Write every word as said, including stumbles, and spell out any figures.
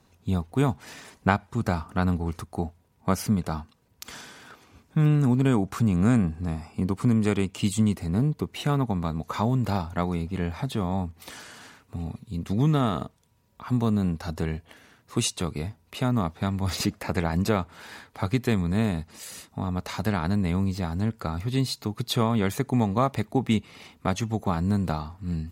이었고요. 나쁘다라는 곡을 듣고 왔습니다. 음, 오늘의 오프닝은 네, 이 높은 음절의 기준이 되는 또 피아노 건반, 뭐 가온다라고 얘기를 하죠. 뭐 이 누구나 한 번은 다들 소시적에 피아노 앞에 한 번씩 다들 앉아 봤기 때문에 어, 아마 다들 아는 내용이지 않을까. 효진 씨도 그쵸? 열쇠구멍과 배꼽이 마주보고 앉는다. 음,